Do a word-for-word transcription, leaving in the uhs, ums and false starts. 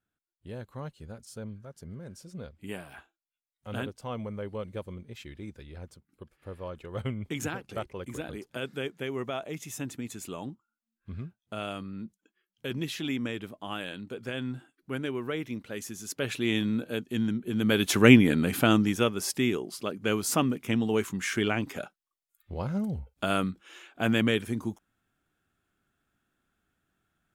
Yeah, crikey, that's um, that's immense, isn't it? Yeah. And, and at a time when they weren't government issued either, you had to pr- provide your own exactly, battle equipment. Exactly. Uh, they they were about eighty centimeters long, mm-hmm. um, initially made of iron, but then when they were raiding places, especially in uh, in the in the Mediterranean, they found these other steels. Like there was some that came all the way from Sri Lanka. Wow. Um, and they made a thing called